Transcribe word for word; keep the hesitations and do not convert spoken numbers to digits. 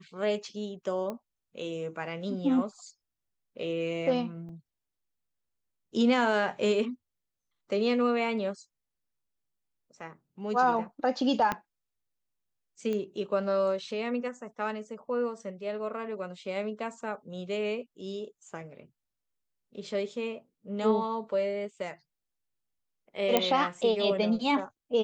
re chiquito eh, para Ujú. niños. eh, Sí. y nada, eh, tenía nueve años, o sea, muy chiquita. Wow, re chiquita. Sí, y cuando llegué a mi casa estaba en ese juego, sentí algo raro y cuando llegué a mi casa miré y sangre. Y yo dije, Uh. no puede ser. Pero Eh, ya así que eh, bueno, tenías, ya. eh,